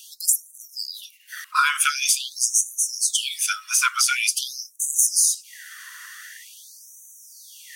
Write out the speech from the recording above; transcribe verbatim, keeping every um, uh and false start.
I'm Fanny. This episode is